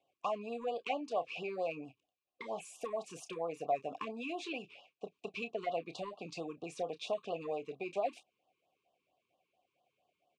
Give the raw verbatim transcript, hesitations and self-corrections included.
and you will end up hearing all sorts of stories about them. And usually the, the people that I'd be talking to would be sort of chuckling away. They'd be dreadful.